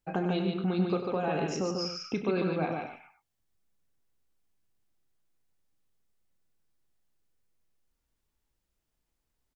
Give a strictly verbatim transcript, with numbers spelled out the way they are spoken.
también como incorporar esos tipos de lugares.